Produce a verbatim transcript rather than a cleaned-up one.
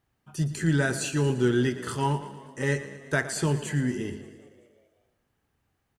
L'articulation de l'écran est accentuée.